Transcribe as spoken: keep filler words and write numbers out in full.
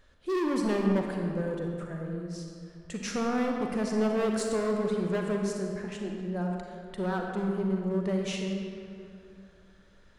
He was no mockingbird of praise, to try, because another extolled what he reverenced and passionately loved, to outdo him in laudation.